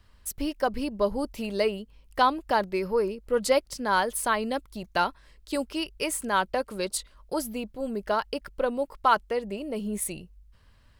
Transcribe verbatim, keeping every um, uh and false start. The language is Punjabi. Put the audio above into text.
ਤੁਸੀਂ ਭੀ ਕਭੀ ਬਹੂ ਥੀ ਲਈ ਕੰਮ ਕਰਦੇ ਹੋਏ ਪ੍ਰੋਜੈਕਟ ਨਾਲ ਸਾਈਨ ਅਪ ਕੀਤਾ ਕਿਉਂਕਿ ਇਸ ਨਾਟਕ ਵਿੱਚ ਉਸ ਦੀ ਭੂਮਿਕਾ ਇੱਕ ਪ੍ਰਮੁੱਖ ਪਾਤਰ ਦੀ ਨਹੀਂ ਸੀ।